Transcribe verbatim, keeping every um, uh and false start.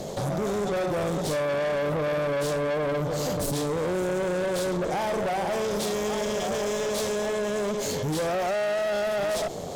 في الأربعين يا